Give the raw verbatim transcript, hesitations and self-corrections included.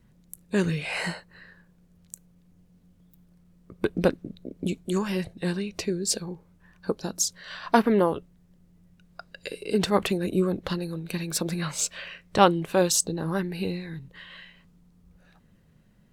Ellie. But, but you're here, Ellie, too, so I hope that's... I hope I'm not interrupting that you weren't planning on getting something else done first, and now I'm here, and...